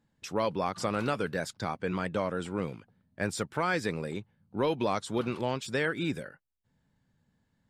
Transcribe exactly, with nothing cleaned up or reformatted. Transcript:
Roblox on another desktop in my daughter's room, and surprisingly, Roblox wouldn't launch there either.